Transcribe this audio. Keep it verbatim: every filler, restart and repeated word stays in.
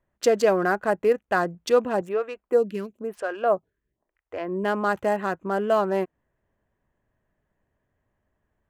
रातच्या जेवणाखातीर ताज्ज्यो भाजयो विकत्यो घेवंक विसरलों तेन्ना माथ्यार हात मारलो हांवें.